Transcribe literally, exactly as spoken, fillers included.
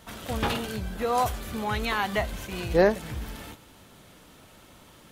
kuning, hijau, semuanya ada sih. Ya?